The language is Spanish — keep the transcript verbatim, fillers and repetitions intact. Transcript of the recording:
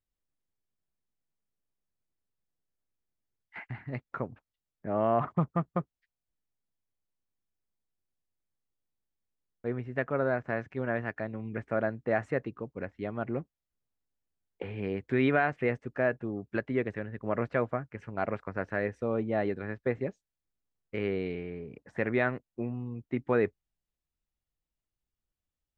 ¿Cómo? No. Oye, me hiciste acordar, sabes que una vez acá en un restaurante asiático, por así llamarlo, eh, tú ibas, pedías tu, ca- tu platillo que se conoce como arroz chaufa, que es un arroz con salsa de soya y otras especias. Eh, servían un tipo de,